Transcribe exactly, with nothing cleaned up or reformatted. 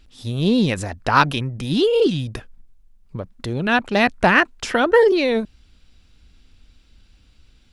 He is a dog indeed. But do not let that trouble you.